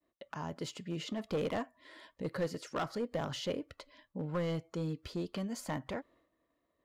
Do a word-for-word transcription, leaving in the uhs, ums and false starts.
uh, distribution of data because it's roughly bell-shaped with the peak in the center.